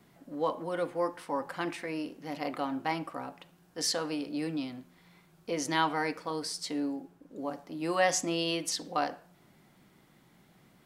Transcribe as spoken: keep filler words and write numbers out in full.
What would have worked for a country that had gone bankrupt, the Soviet Union, is now very close to what the U S needs, what